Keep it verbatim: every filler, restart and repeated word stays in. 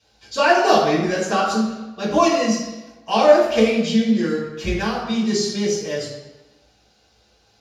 So I don't know, maybe that stops him. My point is, R F K Junior cannot be dismissed as